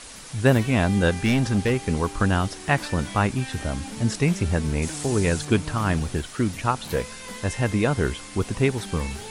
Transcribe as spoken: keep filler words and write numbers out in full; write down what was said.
Then again, the beans and bacon were pronounced excellent by each of them, and Stacy had made fully as good time with his crude chopsticks as had the others with the tablespoons.